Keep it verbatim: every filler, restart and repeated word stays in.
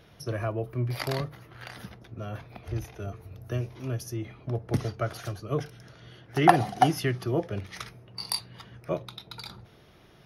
that I have opened before. Now here's the thing. Let's see what Pokemon packs comes in. Oh, they're even easier to open. Oh,